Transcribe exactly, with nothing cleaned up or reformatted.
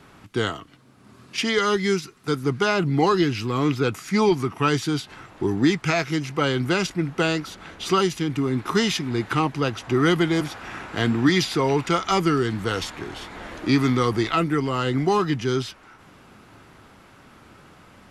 down. She argues that the bad mortgage loans that fueled the crisis were repackaged by investment banks, sliced into increasingly complex derivatives, and resold to other investors, even though the underlying mortgages